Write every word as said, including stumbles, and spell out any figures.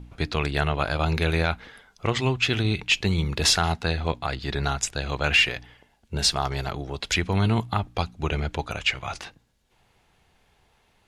kapitoly Janova evangelia rozloučili čtením desátého a jedenáctého verše. Dnes vám je na úvod připomenu a pak budeme pokračovat.